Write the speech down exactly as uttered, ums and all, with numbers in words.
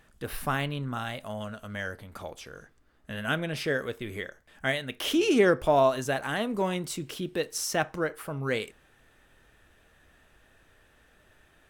defining my own American culture. And then I'm going to share it with you here. All right, and the key here, Paul, is that I'm going to keep it separate from race.